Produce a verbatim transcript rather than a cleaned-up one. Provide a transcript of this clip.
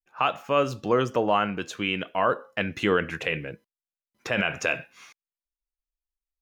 Hot Fuzz blurs the line between art and pure entertainment. ten out of ten.